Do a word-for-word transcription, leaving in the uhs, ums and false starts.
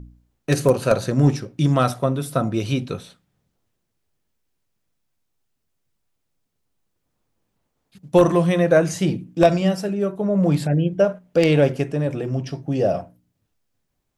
esforzarse mucho, y más cuando están viejitos. Por lo general, sí. La mía ha salido como muy sanita, pero hay que tenerle mucho cuidado.